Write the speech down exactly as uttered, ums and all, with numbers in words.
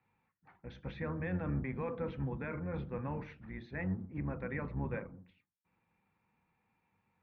Especialment amb bigotes modernes de nous disseny i materials moderns.